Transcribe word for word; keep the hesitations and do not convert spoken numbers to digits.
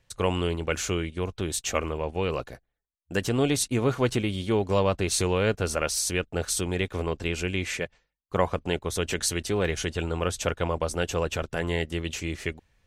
скромную небольшую юрту из черного войлока. Дотянулись и выхватили ее угловатый силуэт из рассветных сумерек внутри жилища. Крохотный кусочек светила решительным росчерком обозначил очертания девичьей фигуры.